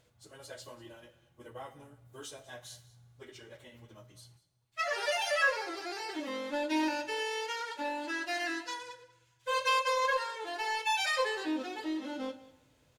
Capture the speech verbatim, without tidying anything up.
soprano saxophone reed on it with a Wagner Versa X ligature that came with the mouthpiece.